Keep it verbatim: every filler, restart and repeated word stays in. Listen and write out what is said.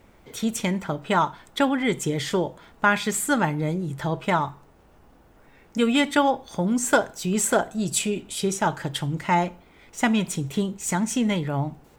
提前投票周日结束，八十四万人已投票。纽约州红色、橘色疫区学校可重开。下面请听详细内容。